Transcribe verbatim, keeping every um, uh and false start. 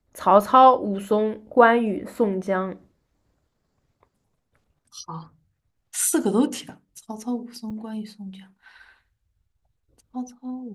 曹操、武松、关羽、宋江。好，四个都提了。曹操、武松、关羽、宋江。曹操、武